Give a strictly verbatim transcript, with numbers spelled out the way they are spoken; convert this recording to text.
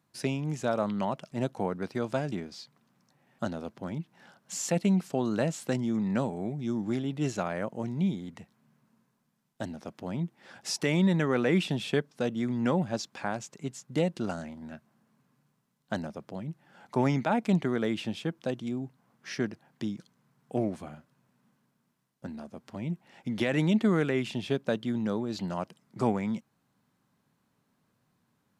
things that are not in accord with your values. Another point, setting for less than you know you really desire or need. Another point, staying in a relationship that you know has passed its deadline. Another point, going back into a relationship that you should be over. Another point, getting into a relationship that you know is not going.